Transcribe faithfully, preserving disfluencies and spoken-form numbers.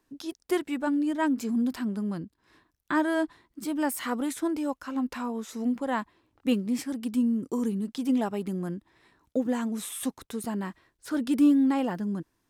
गिदिर बिबांनि रां दिहुन्नो थांदोंमोन आरो जेब्ला साब्रै सन्देह खालामथाव सुबुंफोरा बेंकनि सोरगिदिं ओरैनो गिदिंलाबायदोंमोन, अब्ला आं उसु खुथु जाना सोरगिदिं नायलादोंमोन।